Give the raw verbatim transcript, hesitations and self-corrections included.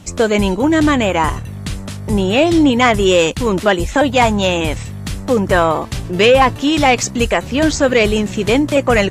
Esto de ninguna manera. Ni él ni nadie, puntualizó Yáñez. Punto. Ve aquí la explicación sobre el incidente con el